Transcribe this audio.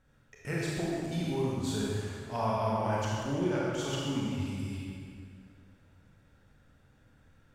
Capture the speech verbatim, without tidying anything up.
helst bo i Odense, og, og når han skulle bruge det, så skulle I